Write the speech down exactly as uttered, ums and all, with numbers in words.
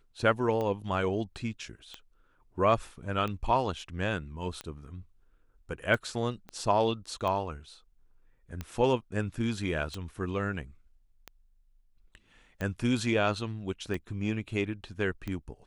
Several of my old teachers, rough and unpolished men, most of them, but excellent, solid scholars, and full of enthusiasm for learning. Enthusiasm which they communicated to their pupils.